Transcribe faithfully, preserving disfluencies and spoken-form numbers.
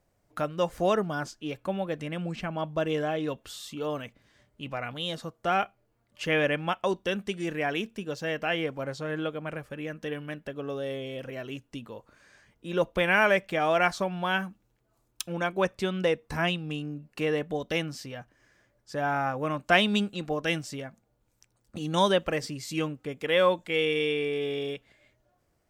buscando formas y es como que tiene mucha más variedad y opciones. Y para mí eso está chévere, es más auténtico y realístico ese detalle. Por eso es lo que me refería anteriormente con lo de realístico. Y los penales que ahora son más una cuestión de timing que de potencia. O sea, bueno, timing y potencia. Y no de precisión, que creo que